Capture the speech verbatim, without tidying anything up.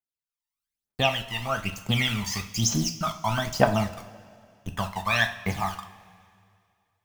Permettez-moi d'exprimer mon scepticisme en matière d'impôts, et temporaires et rares.